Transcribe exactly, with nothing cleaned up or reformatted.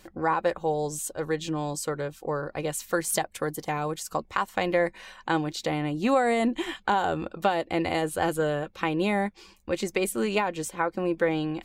Rabbit Hole's original sort of, or I guess first step towards a DAO, which is called Pathfinder, um, which Diana, you are in, um, but and as as a pioneer, which is basically, yeah, just how can we bring